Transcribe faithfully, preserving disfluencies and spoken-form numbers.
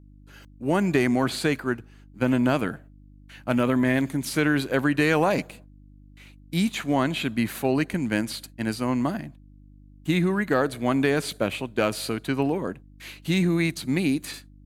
one day more sacred than another. Another man considers every day alike. Each one should be fully convinced in his own mind. He who regards one day as special does so to the Lord. He who eats meat